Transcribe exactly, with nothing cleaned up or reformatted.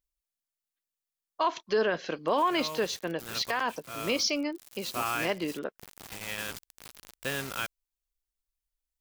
Of der in ferbân is tusken de ferskate fermissingen is nog net dúdlik.